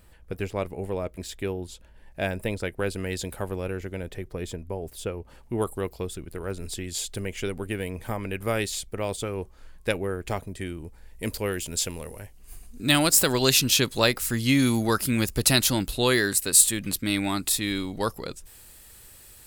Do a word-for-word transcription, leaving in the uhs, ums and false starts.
but there's a lot of overlapping skills, and things like resumes and cover letters are going to take place in both. So we work real closely with the residencies to make sure that we're giving common advice, but also that we're talking to employers in a similar way. Now, what's the relationship like for you working with potential employers that students may want to work with?